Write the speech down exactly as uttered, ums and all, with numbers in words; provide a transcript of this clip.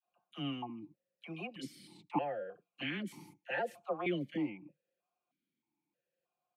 Um, you need to start. That's, that's the real thing.